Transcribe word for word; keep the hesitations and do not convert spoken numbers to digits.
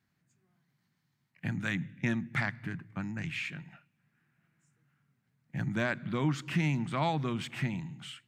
And they impacted a nation. And that those kings, all those kings,